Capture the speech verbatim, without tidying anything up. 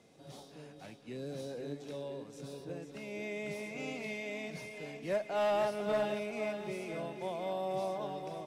اگه اجازه بدین یه اربعین بیام